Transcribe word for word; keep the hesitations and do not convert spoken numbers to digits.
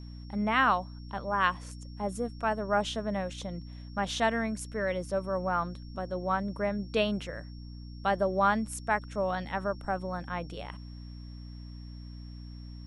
And now, at last, as if by the rush of an ocean, my shuddering spirit is overwhelmed by the one grim danger, by the one spectral and ever-prevalent idea.